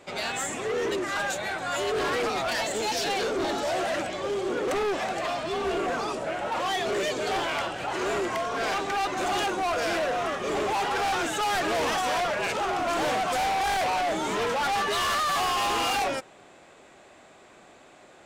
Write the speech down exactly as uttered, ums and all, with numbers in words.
I guess the country